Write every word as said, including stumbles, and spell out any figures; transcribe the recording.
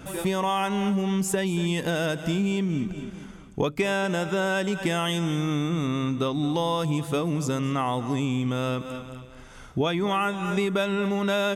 ويكفر عنهم سيئاتهم وكان ذلك عند الله فوزا عظيما ويعذب المنافقين